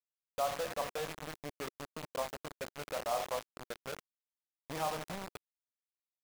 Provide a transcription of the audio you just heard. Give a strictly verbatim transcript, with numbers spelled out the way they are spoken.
started comparing with the existing processes such as the R processing method. We have a new